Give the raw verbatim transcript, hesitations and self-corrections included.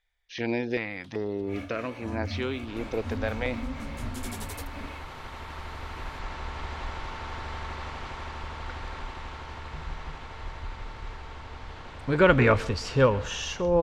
opciones de, de entrar a un gimnasio y entretenerme. We're gonna be off this hill, sure.